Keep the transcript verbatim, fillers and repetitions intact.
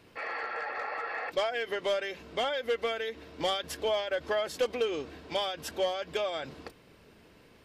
Bye everybody, bye everybody. Mod Squad across the blue. Mod Squad gone.